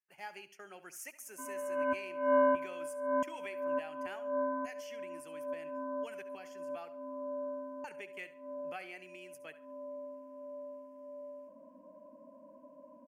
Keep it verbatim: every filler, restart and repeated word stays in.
have eight turnovers, six assists in the game. He goes two of eight from downtown. That shooting has always been one of the questions about. Not a big kid by any means, but